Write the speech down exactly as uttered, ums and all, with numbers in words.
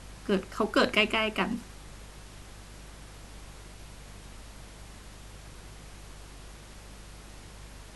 เกิดเขาเกิดใกล้ๆกัน